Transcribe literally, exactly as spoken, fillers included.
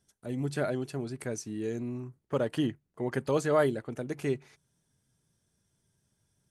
Hay mucha, hay mucha música así en por aquí, como que todo se baila, con tal de que